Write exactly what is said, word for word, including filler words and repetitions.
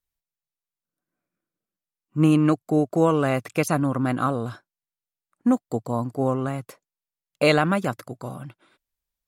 Niin nukkuu kuolleet kesänurmen alla. Nukkukoon kuolleet. Elämä jatkukoon.